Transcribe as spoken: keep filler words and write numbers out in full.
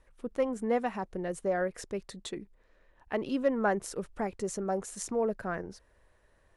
for things never happen as they are expected to, and even months of practice amongst the smaller kinds